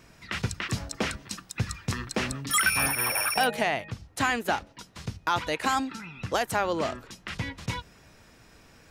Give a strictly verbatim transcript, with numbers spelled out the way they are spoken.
Okay, time's up. Out they come. Let's have a look.